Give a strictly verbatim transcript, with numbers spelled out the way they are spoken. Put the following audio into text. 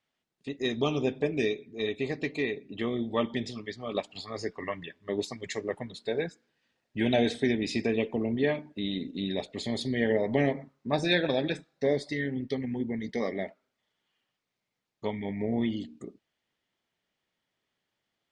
Fí- eh, Bueno, depende. Eh, fíjate que yo igual pienso lo mismo de las personas de Colombia. Me gusta mucho hablar con ustedes. Yo una vez fui de visita allá a Colombia y, y las personas son muy agradables. Bueno, más allá de agradables, todos tienen un tono muy bonito de hablar. Como muy...